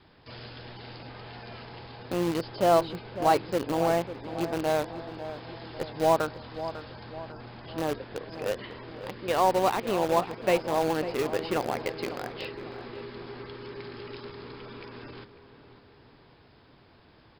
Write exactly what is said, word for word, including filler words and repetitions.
You can just tell she likes it in a way, even though it's water. She knows it feels good. I can get all the way, I can even wash her face if I wanted to, but she don't like it too much.